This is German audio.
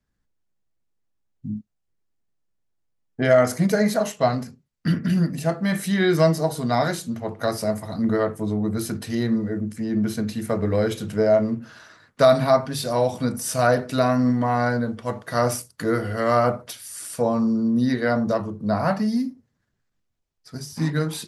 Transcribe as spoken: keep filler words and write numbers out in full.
Ja, das klingt eigentlich auch spannend. Ich habe mir viel sonst auch so Nachrichtenpodcasts einfach angehört, wo so gewisse Themen irgendwie ein bisschen tiefer beleuchtet werden. Dann habe ich auch eine Zeit lang mal einen Podcast gehört von Miriam Davutnadi. So ist sie, glaube ich.